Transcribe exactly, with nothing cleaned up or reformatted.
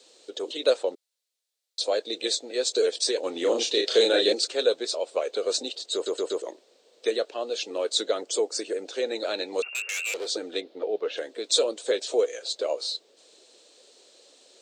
Torhüter vom Zweitligisten erster F C Union steht Trainer Jens Keller bis auf Weiteres nicht zur Verfügung. Der japanische Neuzugang zog sich im Training einen Muskelriss im linken Oberschenkel zu und fällt vorerst aus.